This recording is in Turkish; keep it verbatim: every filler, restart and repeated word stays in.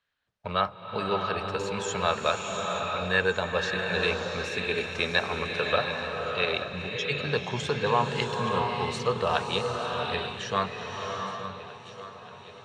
Ona o yol haritasını sunarlar. Nereden başlayıp nereye gitmesi gerektiğini anlatırlar. Eee, bu şekilde kursa devam etmiyor olsa dahi, eee, şu an